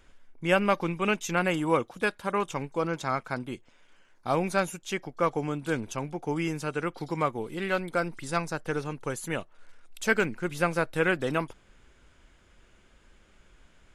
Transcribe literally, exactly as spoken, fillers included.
미얀마 군부는 지난해 이월 쿠데타로 정권을 장악한 뒤 아웅산 수치 국가고문 등 정부 고위 인사들을 구금하고 일 년간 비상사태를 선포했으며 최근 그 비상사태를 내년